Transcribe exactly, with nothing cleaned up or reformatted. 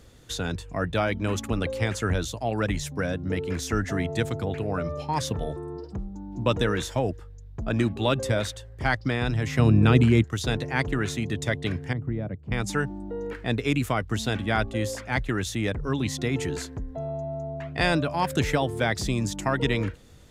percent are diagnosed when the cancer has already spread, making surgery difficult or impossible. But there is hope. A new blood test, Pacman, has shown ninety-eight percent accuracy detecting pancreatic cancer and eighty-five percent Yatis accuracy at early stages. And off-the-shelf vaccines targeting